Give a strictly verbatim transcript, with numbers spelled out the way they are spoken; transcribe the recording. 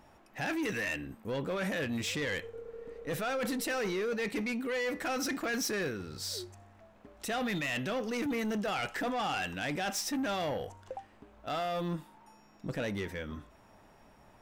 Have you then? Well, go ahead and share it. If I were to tell you, there could be grave consequences. Tell me, man. Don't leave me in the dark. Come on. I gots to know. Um, what can I give him?